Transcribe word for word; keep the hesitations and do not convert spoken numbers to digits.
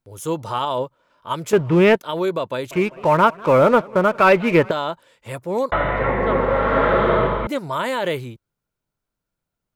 म्हजो भाव आमच्या दुयेंत आवय बापायची कोणाक कळनासतना काळजी घेता हें पळोवन अजाप जालो. कितें माया रे ही!